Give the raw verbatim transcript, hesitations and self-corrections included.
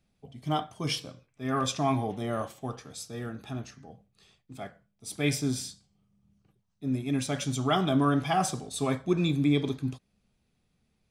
You cannot push them. They are a stronghold. They are a fortress. They are impenetrable. In fact, the spaces in the intersections around them are impassable, so I wouldn't even be able to complete